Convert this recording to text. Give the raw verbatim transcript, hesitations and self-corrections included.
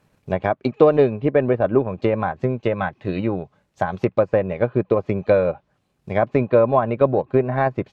นะครับอีกตัวหนึ่งที่เป็นบริษัทลูกของ เจ มาร์ท ซึ่ง เจ มาร์ท ถืออยู่ สามสิบเปอร์เซ็นต์ เนี่ยก็คือตัวซิงเกอร์นะครับซิงเกอร์เมื่อวานนี้ก็บวกขึ้นห้าสิบ